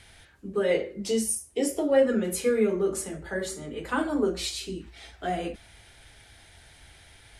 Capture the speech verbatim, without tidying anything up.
but just, it's the way the material looks in person. It kind of looks cheap. Like,